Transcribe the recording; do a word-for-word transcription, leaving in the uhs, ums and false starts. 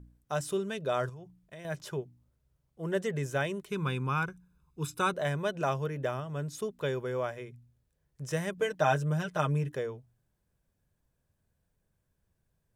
असुलु में ॻाढ़ो ऐं अछो, उन जे डिज़ाइन खे मइमार उस्ताद अहमद लाहोरी ॾांहुं मंसूब कयो वियो आहे, जंहिं पिणु ताजमहल तामीर कयो।